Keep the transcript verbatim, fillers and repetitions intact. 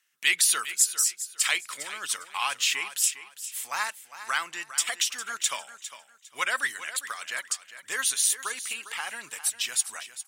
Big surfaces, tight corners or odd shapes, flat, rounded, textured, or tall. Whatever your next project, there's a spray paint pattern that's just right.